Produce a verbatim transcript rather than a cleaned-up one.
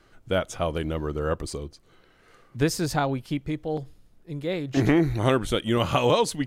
that's how they number their episodes. This is how we keep people engaged. Mm-hmm, one hundred percent. You know how else we